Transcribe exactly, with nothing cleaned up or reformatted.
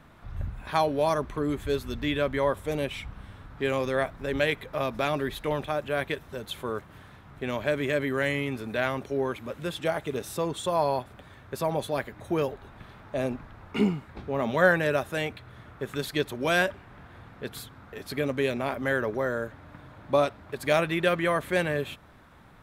how waterproof is the D W R finish. You know, they're, they make a Boundary Storm Tight jacket that's for, you know, heavy, heavy rains and downpours. But this jacket is so soft, it's almost like a quilt. And when I'm wearing it, I think if this gets wet, it's, it's going to be a nightmare to wear. But it's got a D W R finish.